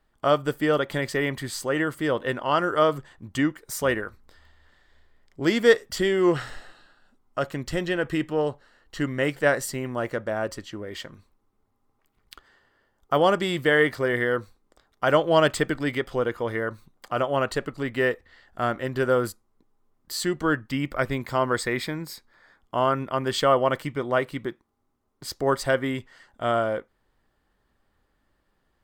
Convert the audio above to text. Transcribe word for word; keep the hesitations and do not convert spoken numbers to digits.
of the field at Kinnick Stadium to Slater Field in honor of Duke Slater. Leave it to a contingent of people to make that seem like a bad situation. I want to be very clear here. I don't want to typically get political here. I don't want to typically get um, into those super deep, I think, conversations on, on the show. I want to keep it light, keep it sports heavy, uh,